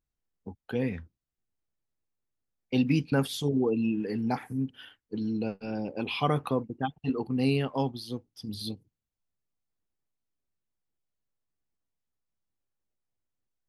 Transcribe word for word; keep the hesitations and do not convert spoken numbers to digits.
اوكي. البيت نفسه، ال- اللحن، ال- الحركة بتاعت الأغنية، اه بالظبط بالظبط.